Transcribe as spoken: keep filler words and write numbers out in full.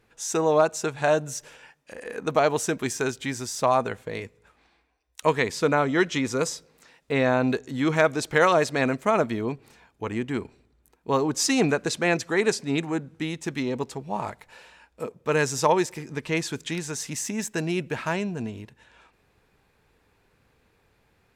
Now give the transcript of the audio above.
silhouettes of heads. The Bible simply says Jesus saw their faith. Okay, so now you're Jesus, and you have this paralyzed man in front of you. What do you do? Well, it would seem that this man's greatest need would be to be able to walk. Uh, but as is always the case with Jesus, he sees the need behind the need.